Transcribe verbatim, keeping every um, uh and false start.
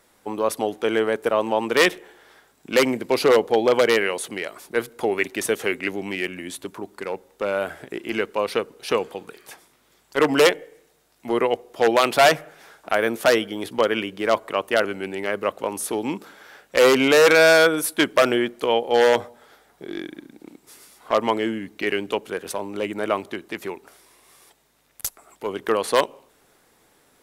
om du har smolt eller veteranvandrer. Lengde på sjøoppholdet varierer også mye. Det påvirker selvfølgelig hvor mye lus du plukker opp eh, i løpet av sjø, sjøoppholdet ditt. Romlig, hvor oppholder den seg, er en feiging som bare ligger akkurat i elvemunninga i brakkvannssonen, eller eh, stuper den ut og, og uh, har mange uker rundt oppdrettsanleggene langt ute i fjorden. Påvirker det også.